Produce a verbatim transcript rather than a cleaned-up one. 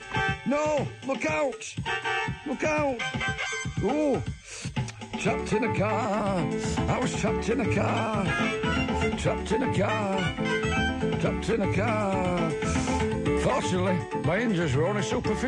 No, look out! Look out! Oh, trapped in a car. I was trapped in a car. Trapped in a car. Trapped in a car. Fortunately, my injuries were only superficial.